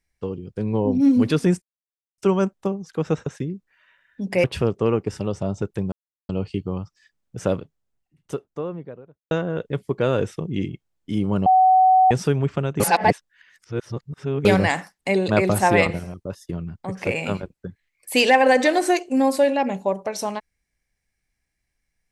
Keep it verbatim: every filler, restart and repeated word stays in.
Tengo muchos instrumentos, cosas así. Okay. Mucho de todo lo que son los avances tecnológicos. O sea, to- toda mi carrera está enfocada a eso. Y, y bueno, yo soy muy fanático de eso. Eso, eso es lo que Apasiona el, me el saber. apasiona, me apasiona. Ok. Exactamente. Sí, la verdad, yo no soy, no soy la mejor persona